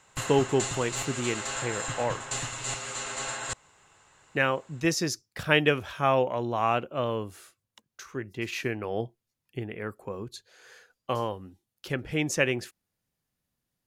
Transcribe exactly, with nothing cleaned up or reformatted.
focal point for the entire arc. Now, this is kind of how a lot of traditional, in air quotes, um, campaign settings